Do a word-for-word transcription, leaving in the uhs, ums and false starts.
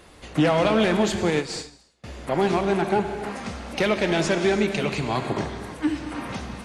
Y ahora hablemos, pues, vamos en orden acá. ¿Qué es lo que me han servido a mí? ¿Qué es lo que me voy a comer?